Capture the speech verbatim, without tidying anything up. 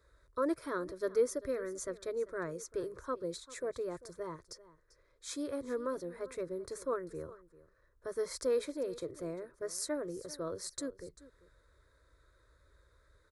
on account of the disappearance of Jenny Brice being published shortly after that. She and her mother had driven to Thornville, but the station agent there was surly as well as stupid.